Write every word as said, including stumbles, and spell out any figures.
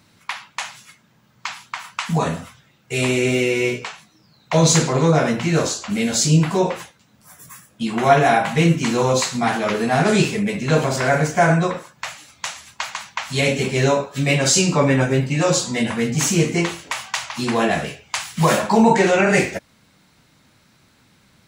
Bueno, eh, once por dos da veintidós, menos cinco igual a veintidós más la ordenada de origen. veintidós pasará restando y ahí te quedó menos cinco menos veintidós menos veintisiete igual a b. Bueno, ¿cómo quedó la recta?